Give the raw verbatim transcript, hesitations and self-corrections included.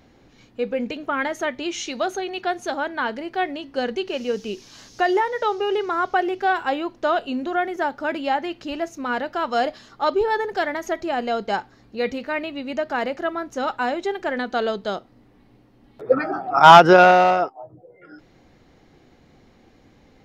हे painting पाहण्यासाठी शिवसैनिकांसह नागरिकांनी गर्दी केली होती। कल्याण डोंबिवली महापालिका आयुक्त इंदुराणी जाखड या देखील स्मारकावर अभिवादन करण्यासाठी आल्या होत्या। या ठिकाणी विविध कार्यक्रमांचं आयोजन करण्यात आलं होतं। आज